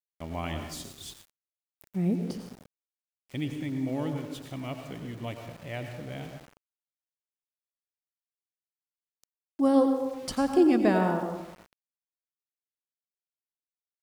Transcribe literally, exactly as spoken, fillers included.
alliances. Right. Anything more that's come up that you'd like to add to that? Well, talking about